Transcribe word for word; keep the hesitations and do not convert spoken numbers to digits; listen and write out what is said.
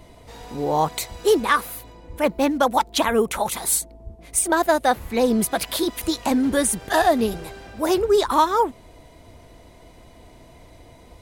What? Enough! Remember what Jarrow taught us. Smother the flames, but keep the embers burning. When we are